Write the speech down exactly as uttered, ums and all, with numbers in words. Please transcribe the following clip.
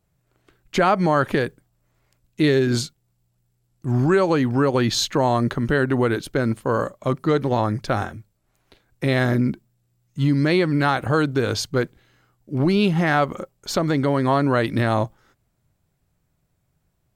Job market is really, really strong compared to what it's been for a good long time. And you may have not heard this, but we have something going on right now